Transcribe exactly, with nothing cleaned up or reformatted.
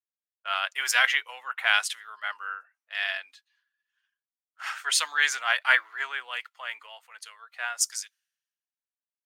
Uh, it was actually overcast, if you remember, and for some reason, I I really like playing golf when it's overcast because it